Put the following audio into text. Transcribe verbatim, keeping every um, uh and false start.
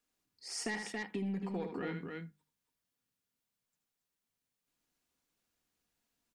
Sat in the courtroom.